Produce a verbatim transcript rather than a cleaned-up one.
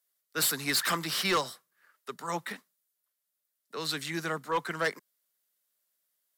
Listen, he has come to heal the broken. Those of you that are broken right now,